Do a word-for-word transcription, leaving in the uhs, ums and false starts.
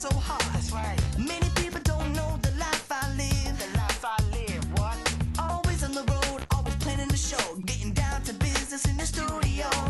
so hard. That's right. Many people don't know the life I live. The life I live, what? Always on the road, always planning the show, getting down to business in the studio.